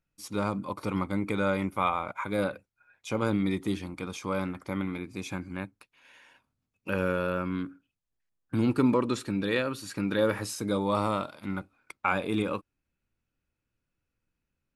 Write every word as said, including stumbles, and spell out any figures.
بس دهب اكتر مكان كده ينفع حاجة شبه المديتيشن كده شوية، انك تعمل مديتيشن هناك. أم، ممكن برضو اسكندرية، بس اسكندرية بحس جوها انك عائلي